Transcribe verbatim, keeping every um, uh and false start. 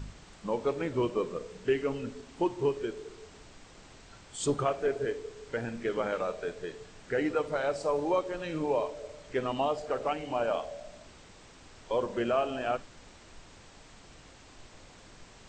नौकर नहीं धोता था, बेगम खुद धोते थे, सुखाते थे, पहन के बाहर आते थे। कई दफा ऐसा हुआ कि नहीं हुआ कि नमाज का टाइम आया और बिलाल ने